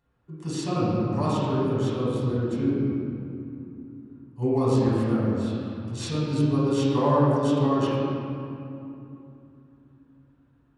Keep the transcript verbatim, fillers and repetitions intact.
The sun prostrate ourselves there too. O Wazir Faris, the sun is but the star of the starship.